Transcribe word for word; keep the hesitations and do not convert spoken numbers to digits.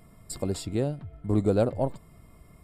qilishiga burgalar orqali